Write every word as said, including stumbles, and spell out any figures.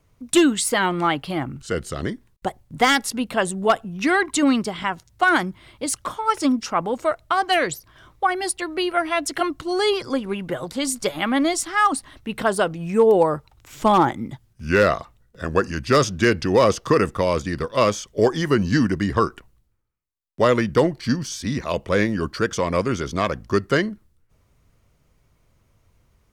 do sound like him, said Sonny. But that's because what you're doing to have fun is causing trouble for others. Why, Mister Beaver had to completely rebuild his dam and his house because of your fun. Yeah, and what you just did to us could have caused either us or even you to be hurt. Wiley, don't you see how playing your tricks on others is not a good thing?